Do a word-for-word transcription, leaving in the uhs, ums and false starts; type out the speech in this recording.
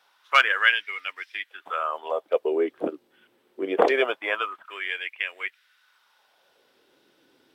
Funny, I ran into a number of teachers um, the last couple of weeks, and when you see them at the end of the school year, they can't wait